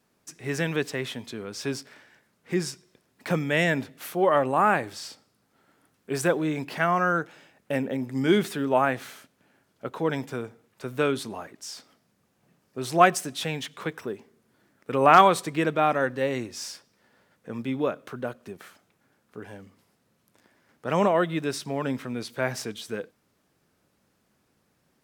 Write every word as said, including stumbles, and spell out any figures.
his invitation to us, his, his command for our lives is that we encounter and, and move through life according to, to those lights. Those lights that change quickly, that allow us to get about our days and be what? Productive for him. But I want to argue this morning from this passage that